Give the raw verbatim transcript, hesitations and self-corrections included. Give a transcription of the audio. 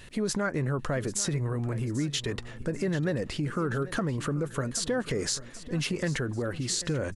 He was not in her private sitting room when he reached it, but in a minute he heard her coming from the front staircase, and she entered where he stood.